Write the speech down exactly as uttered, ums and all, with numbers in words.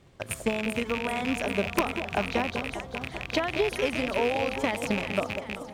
Sin through the lens of the Book of Judges. Judges is an Old Testament book.